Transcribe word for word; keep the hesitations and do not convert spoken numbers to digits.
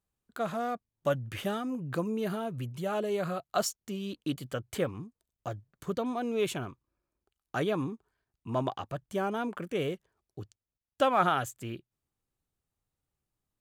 कः पद्भ्यां गम्यः विद्यालयः अस्ति इति तथ्यम् अद्भुतम् अन्वेषणम्। अयं मम अपत्यानां कृते उत्तमः अस्ति।